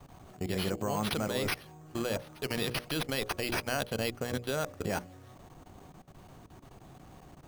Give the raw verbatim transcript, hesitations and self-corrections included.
You're gonna get a bronze medalist. Left. I mean, it's just made eight snatch and eight clean and jerk. Yeah.